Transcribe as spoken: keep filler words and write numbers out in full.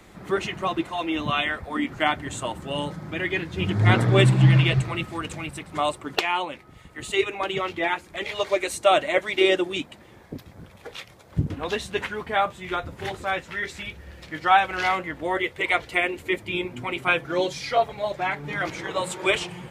First, you'd probably call me a liar, or you'd crap yourself. Well, better get a change of pants, boys, because you're going to get twenty-four to twenty-six miles per gallon. You're saving money on gas, and you look like a stud every day of the week. Now, this is the crew cab, so you got the full-size rear seat. You're driving around, you're bored, you pick up ten, fifteen, twenty-five girls, shove them all back there. I'm sure they'll squish.